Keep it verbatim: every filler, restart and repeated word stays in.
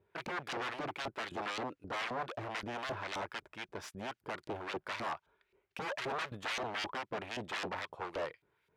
کہ گورنر کے ترجمان داؤد احمدی نے ہلاکت کی تصدیق کرتے ہوئے کہا کہ احمد جان موقع پر ہی جاں بحق ہو گئے۔